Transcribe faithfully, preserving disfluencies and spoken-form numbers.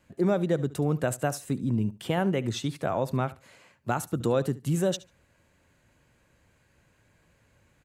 immer wieder betont, dass das für ihn den Kern der Geschichte ausmacht. Was bedeutet dieser